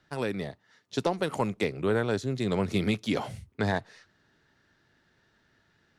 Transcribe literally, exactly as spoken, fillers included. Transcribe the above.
ากเลยเนี่ยจะต้องเป็นคนเก่งด้วยนั่นเลยซึ่งจริงแล้วบางทีไม่เกี่ยวนะฮะ